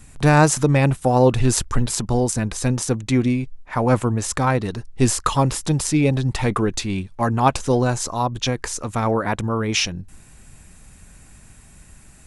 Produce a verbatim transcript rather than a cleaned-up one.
As the man followed his principles and sense of duty, however misguided, his constancy and integrity are not the less objects of our admiration.